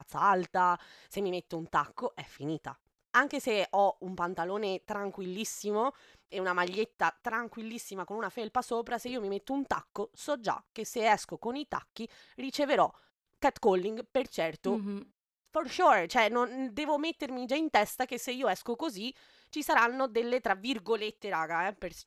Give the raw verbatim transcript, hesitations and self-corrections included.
alta, se mi metto un tacco è finita. Anche se ho un pantalone tranquillissimo e una maglietta tranquillissima con una felpa sopra, se io mi metto un tacco so già che se esco con i tacchi riceverò catcalling per certo, mm-hmm. for sure, cioè non devo mettermi già in testa che se io esco così ci saranno delle, tra virgolette raga, eh, per